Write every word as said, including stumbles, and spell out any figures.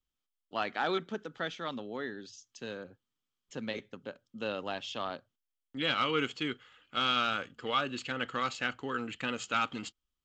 Like, I would put the pressure on the Warriors to to make the the last shot. Yeah, I would have too. Uh, Kawhi just kind of crossed half court and just kind of stopped and